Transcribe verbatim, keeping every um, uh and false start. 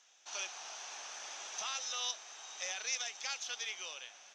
Fallo e arriva il calcio di rigore.